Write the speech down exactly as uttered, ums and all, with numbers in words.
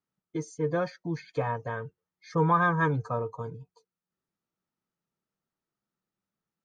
به صداش گوش کردم. شما هم همین کارو کنید.